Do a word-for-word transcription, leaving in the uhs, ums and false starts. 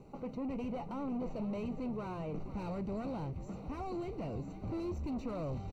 Opportunity to own this amazing ride. Power door locks, power windows, cruise control,